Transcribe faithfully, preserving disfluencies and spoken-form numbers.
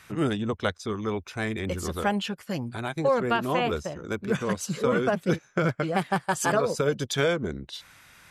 You look like sort of a little train engine. It's a French hook thing. And I think or it's really marvelous thing. That people right. are so, yeah. so, so determined